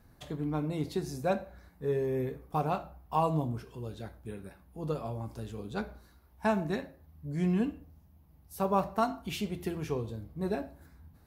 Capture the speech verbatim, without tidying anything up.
başka bilmem ne için sizden e, para almamış olacak bir de. O da avantajı olacak. Hem de günün sabahtan işi bitirmiş olacaksın. Neden?